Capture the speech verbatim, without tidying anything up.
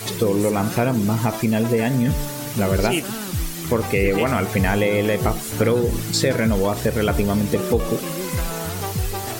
esto lo lanzaran más a final de año, la verdad. Sí. Porque, sí. bueno, al final el iPad Pro se renovó hace relativamente poco.